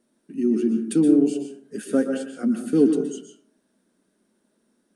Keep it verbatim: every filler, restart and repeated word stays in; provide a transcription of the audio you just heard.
using tools, effects and filters.